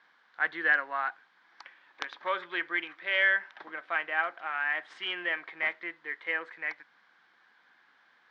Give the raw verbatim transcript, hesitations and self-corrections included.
I do that a lot. They're supposedly a breeding pair. We're going to find out. Uh, I've seen them connected, their tails connected.